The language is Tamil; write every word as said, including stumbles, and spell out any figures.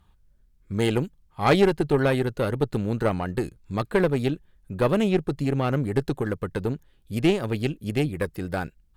மேலும், ஆயிரத்து தொள்ளாயிரத்து அறுபத்து மூன்றாம் ஆண்டு மக்களவையில் கவனஈர்ப்பு தீர்மானம் எடுத்துக் கொள்ளப்பட்டதும் இதே அவையில் இதே இடத்தில்தான்.